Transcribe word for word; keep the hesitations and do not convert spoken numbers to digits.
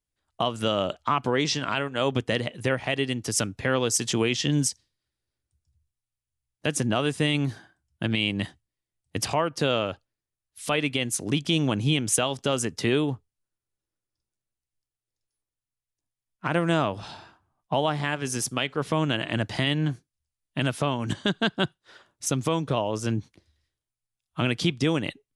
of the operation. I don't know, but that they're headed into some perilous situations. That's another thing. I mean, it's hard to fight against leaking when he himself does it too. I don't know. All I have is this microphone and, and a pen and a phone. Some phone calls, and I'm going to keep doing it.